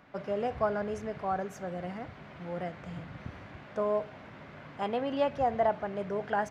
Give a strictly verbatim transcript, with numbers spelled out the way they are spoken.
अकेले कॉलोनीज़ में कॉरल्स वगैरह हैं वो रहते हैं। तो एनिमिलिया के अंदर अपन ने दो क्लास